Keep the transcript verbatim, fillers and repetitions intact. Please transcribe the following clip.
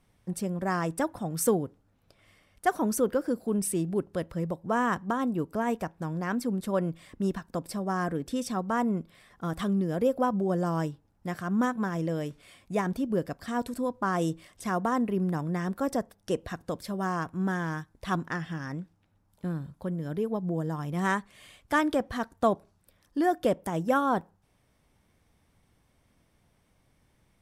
เชียงรายเจ้าของสูตรเจ้าของสูตรก็คือคุณศรีบุตรเปิดเผยบอกว่าบ้านอยู่ใกล้กับหนองน้ำชุมชนมีผักตบชวาหรือที่ชาวบ้านทางเหนือเรียกว่าบัวลอยนะคะมากมายเลยยามที่เบื่อกับข้าวทั่วๆไปชาวบ้านริมหนองน้ำก็จะเก็บผักตบชวามาทำอาหารเออคนเหนือเรียกว่าบัวลอยนะคะการเก็บผักตบเลือกเก็บแต่ยอด